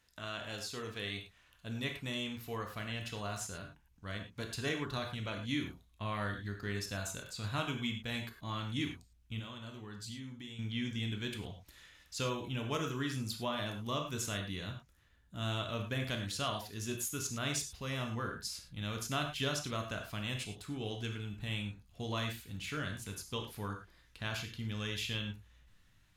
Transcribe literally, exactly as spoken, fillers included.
uh, as sort of a, a nickname for a financial asset, right? But today we're talking about you are your greatest asset. So how do we bank on you? You know, in other words, you being you, the individual. So, you know, what are the reasons why I love this idea uh, of bank on yourself is it's this nice play on words. You know, it's not just about that financial tool, dividend paying whole life insurance that's built for cash accumulation,